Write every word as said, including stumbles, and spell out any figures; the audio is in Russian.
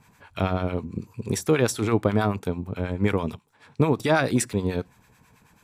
история с уже упомянутым Мироном. Ну вот я искренне